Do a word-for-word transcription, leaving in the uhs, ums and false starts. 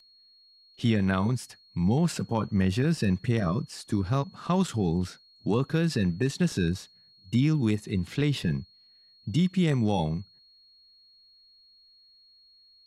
He announced more support measures and payouts to help households, workers and businesses deal with inflation. D P M Wong